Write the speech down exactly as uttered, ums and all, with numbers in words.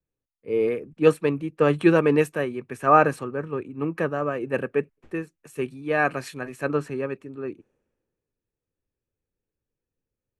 eh, Dios bendito, ayúdame en esta, y empezaba a resolverlo y nunca daba, y de repente seguía racionalizando, seguía metiéndole.